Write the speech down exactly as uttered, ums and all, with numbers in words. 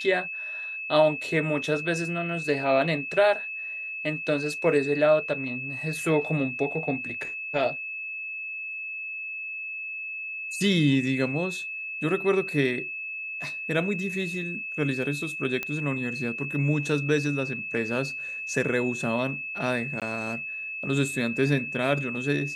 angustia, aunque muchas veces no nos dejaban entrar. Entonces, por ese lado también estuvo como un poco complicado. Sí, digamos, yo recuerdo que era muy difícil realizar estos proyectos en la universidad porque muchas veces las empresas se rehusaban a dejar a los estudiantes entrar. Yo no sé